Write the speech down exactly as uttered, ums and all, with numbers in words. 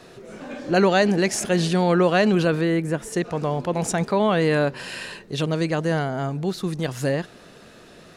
La Lorraine, l'ex-région Lorraine où j'avais exercé pendant, pendant cinq ans et, euh, et j'en avais gardé un, un beau souvenir vert.